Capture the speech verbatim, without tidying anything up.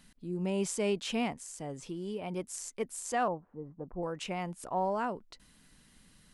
You may say chance, says he, and it's itself is the poor chance all out.